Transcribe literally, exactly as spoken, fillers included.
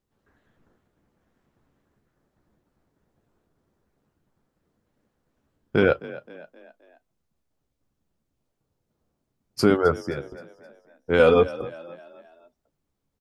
Ja, zu investieren. Ja, das.